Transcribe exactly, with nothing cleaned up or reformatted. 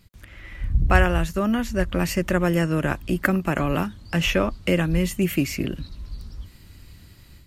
Per a les dones de classe treballadora i camperola, això era més difícil.